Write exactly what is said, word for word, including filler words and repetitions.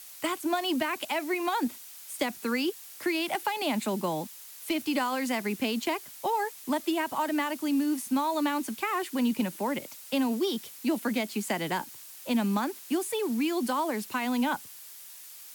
That's money back every month. Step three, create a financial goal. fifty dollars every paycheck, or let the app automatically move small amounts of cash when you can afford it. In a week, you'll forget you set it up. In a month, you'll see real dollars piling up.